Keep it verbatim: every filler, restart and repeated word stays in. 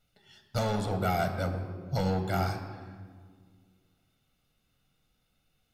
Those, oh God, that, oh God,